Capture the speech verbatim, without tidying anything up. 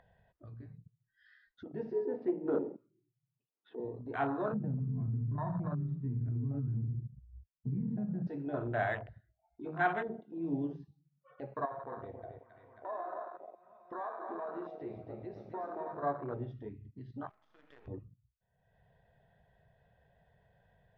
Okay. So this is a signal. So the algorithm or the clock logistic algorithm gives us the signal that you haven't used a proper data. Or proc logistic, this form of proc logistic is not suitable